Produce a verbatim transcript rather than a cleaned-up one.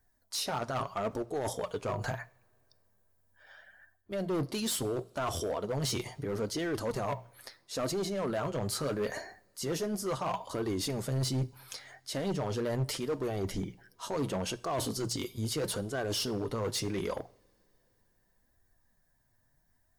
恰当而不过火的状态。面对低俗但火的东西，比如说今日头条，小清新有两种策略：洁身自好和理性分析。前一种是连提都不愿意提，后一种是告诉自己一切存在的事物都有其理由。